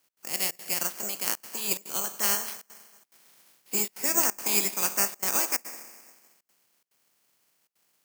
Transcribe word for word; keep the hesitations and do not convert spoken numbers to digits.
edelleen kerran, että mikä fiilis olla täällä. Siis hyvä fiilis olla tässä ja oikein